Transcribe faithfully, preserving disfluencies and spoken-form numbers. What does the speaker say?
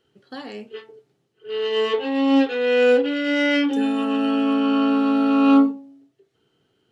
play. Do.